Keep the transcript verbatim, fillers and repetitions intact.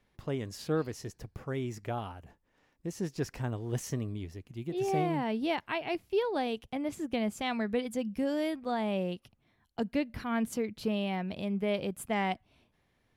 play in service is to praise God. This is just kind of listening music. Do you get the yeah, same? Yeah, yeah. I, I feel like, and this is going to sound weird, but it's a good, like, a good concert jam in that it's that